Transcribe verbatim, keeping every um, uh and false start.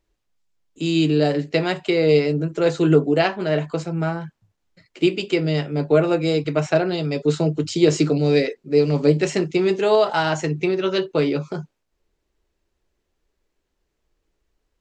Y la- el tema es que dentro de sus locuras, una de las cosas más creepy que me, me acuerdo que, que pasaron, eh, me puso un cuchillo así como de, de unos veinte centímetros a centímetros del cuello.